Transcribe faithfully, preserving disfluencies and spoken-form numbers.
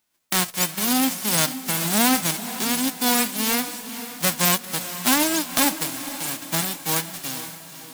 After being sealed for more than eighty-four years, the vote was finally open for twenty fourteen.